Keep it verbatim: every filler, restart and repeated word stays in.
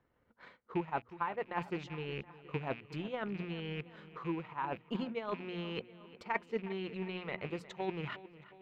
who have private messaged me, who have D M'd me, who have emailed me, texted me, you name it, and just told me